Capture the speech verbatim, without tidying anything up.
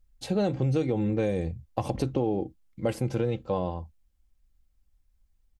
최근에 본 적이 없는데, 아, 갑자기 또 말씀 들으니까